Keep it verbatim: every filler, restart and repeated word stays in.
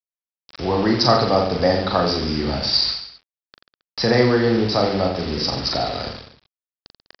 where we talked about the banned cars of the U S Today we're going to be talking about the Nissan Skyline.